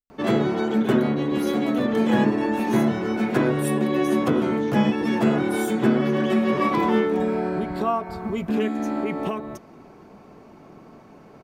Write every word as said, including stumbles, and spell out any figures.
We caught, we kicked, we pucked.